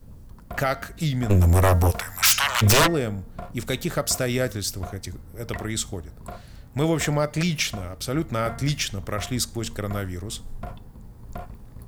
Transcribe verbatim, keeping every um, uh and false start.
как именно мы работаем, что мы делаем и в каких обстоятельствах эти, это происходит. Мы, в общем, отлично, абсолютно отлично прошли сквозь коронавирус.